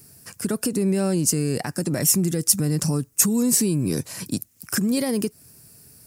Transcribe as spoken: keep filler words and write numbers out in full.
그렇게 되면 이제 아까도 말씀드렸지만 더 좋은 수익률, 이 금리라는 게